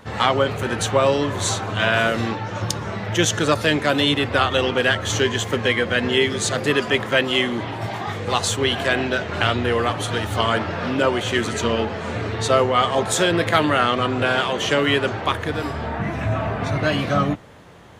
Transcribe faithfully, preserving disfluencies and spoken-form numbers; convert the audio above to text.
I went for the twelves, um, just because I think I needed that little bit extra just for bigger venues. I did a big venue last weekend and they were absolutely fine, no issues at all. So uh, I'll turn the camera on and uh, I'll show you the back of them. So there you go.